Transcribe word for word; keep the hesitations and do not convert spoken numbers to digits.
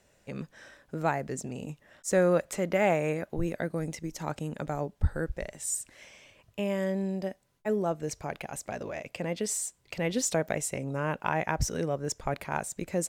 vibe as me. So today we are going to be talking about purpose. And I love this podcast, by the way. Can I just can I just start by saying that I absolutely love this podcast because